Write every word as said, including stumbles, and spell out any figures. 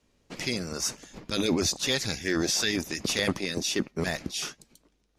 Pins, but it was Jeter who received the championship match.